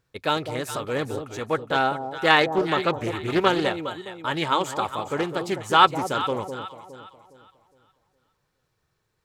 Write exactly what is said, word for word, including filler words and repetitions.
एकांक हें सगळें भोगचें पडटा तें आयकून म्हाका भिरभिरी मारल्या आनी हांव स्टाफाकडेन ताची जाप विचारतलों.